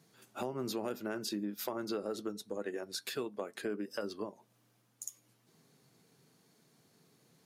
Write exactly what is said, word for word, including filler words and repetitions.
Hellman's wife Nancy finds her husband's body and is killed by Kirby as well.